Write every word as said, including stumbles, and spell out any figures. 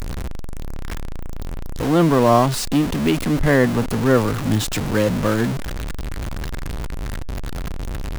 The Limberlost ain't to be compared with the river, Mister Redbird.